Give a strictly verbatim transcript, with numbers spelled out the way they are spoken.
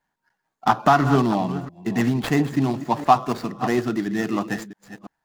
Apparve un uomo, e De Vincenzi non fu affatto sorpreso di vederlo a testa